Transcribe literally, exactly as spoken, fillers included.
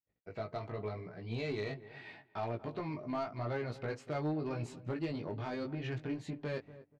tam problém nie je, ale potom má, má verejnosť predstavu len z tvrdení obhajoby, že v princípe